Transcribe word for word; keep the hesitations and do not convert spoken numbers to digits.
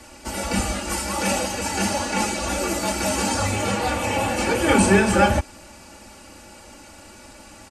Good news is that